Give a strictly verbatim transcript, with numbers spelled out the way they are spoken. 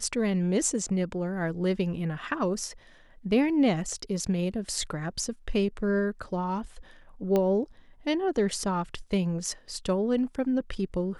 Mister and Missus Nibbler are living in a house, their nest is made of scraps of paper, cloth, wool, and other soft things stolen from the people